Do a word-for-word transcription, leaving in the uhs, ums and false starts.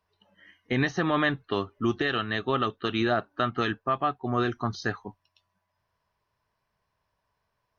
En ese momento, Lutero negó la autoridad tanto del Papa como del Consejo.